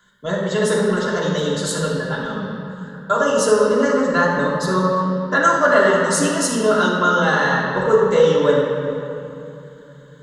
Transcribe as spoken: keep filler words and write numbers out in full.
Me medyo nasagot mo na siya kanina yung susunod na tanong. Okey, so in light of that 'no, so tanong ko na lang, sino-sino ang mga bukod kay Juan